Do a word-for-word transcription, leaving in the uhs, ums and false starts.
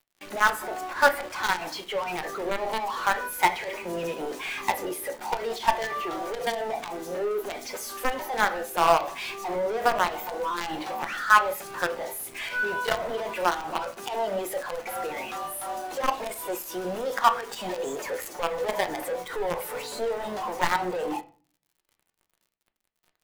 Now's the perfect time to join our global heart-centered community as we support each other through rhythm and movement to strengthen our resolve and live a life aligned with our highest purpose. You don't need a drum or any musical experience. Don't miss this unique opportunity to explore rhythm as a tool for healing, grounding,